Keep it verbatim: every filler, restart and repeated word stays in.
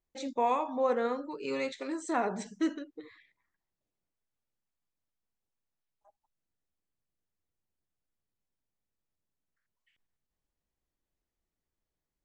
Leite em pó, morango e o leite condensado.